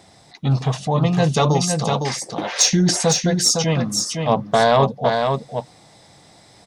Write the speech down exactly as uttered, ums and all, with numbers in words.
In performing, In performing a double stop, a double stop two separate strings are bowed or